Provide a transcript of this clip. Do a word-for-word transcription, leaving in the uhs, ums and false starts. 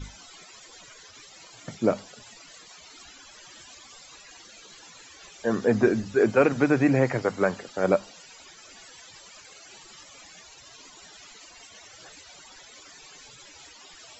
لا. أم- الد- الد- الدار البيضاء دي اللي هي كازابلانكا، فلا.